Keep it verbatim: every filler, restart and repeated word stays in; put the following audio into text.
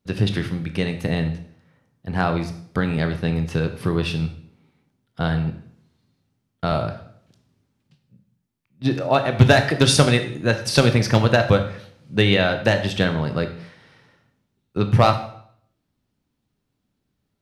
of history from beginning to end, and how he's bringing everything into fruition, and uh, but that there's so many that so many things come with that, but the uh, that just generally like the prop